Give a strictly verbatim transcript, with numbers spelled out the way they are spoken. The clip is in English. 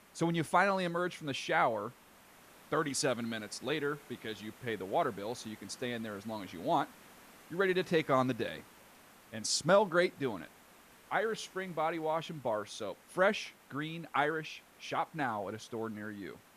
So when you finally emerge from the shower, thirty-seven minutes later, because you pay the water bill so you can stay in there as long as you want, you're ready to take on the day and smell great doing it. Irish Spring Body Wash and Bar Soap. Fresh, green, Irish. Shop now at a store near you.